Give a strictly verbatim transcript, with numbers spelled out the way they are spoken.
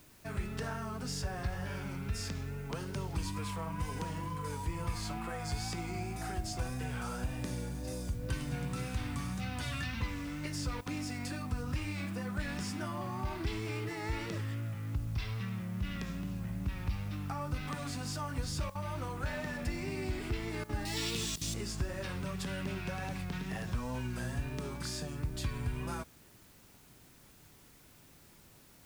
Down the sands, when the whispers from the wind reveal some crazy secrets left behind. It's so easy to believe there is no meaning. All the bruises on your soul already healing. Is there no turning back? An old man looks into our